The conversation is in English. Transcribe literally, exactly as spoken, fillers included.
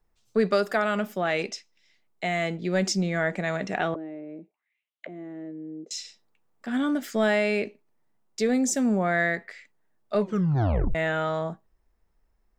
we both got on a flight, and you went to New York and I went to L A, and got on the flight, doing some work, open mail,